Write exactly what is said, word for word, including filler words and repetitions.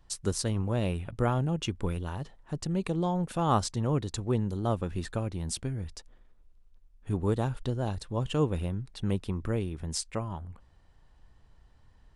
The same way, a brown Ojibwe lad had to make a long fast in order to win the love of his guardian spirit, who would after that watch over him to make him brave and strong.